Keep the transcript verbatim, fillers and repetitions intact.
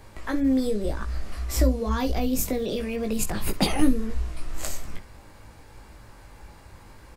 Amelia. So why are you studying everybody's stuff?